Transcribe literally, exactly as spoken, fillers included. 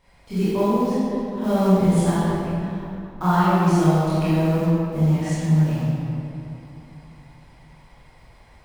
To the old home in Suffolk, I resolved to go the next morning.